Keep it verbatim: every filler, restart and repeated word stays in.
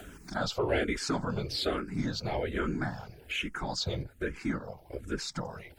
As for Randy Silverman's son, he is now a young man. She calls him the hero of this story.